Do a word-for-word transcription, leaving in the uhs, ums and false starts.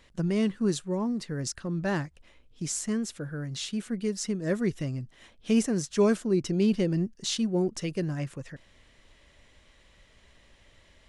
The man who has wronged her has come back. He sends for her, and she forgives him everything and hastens joyfully to meet him, and she won't take a knife with her.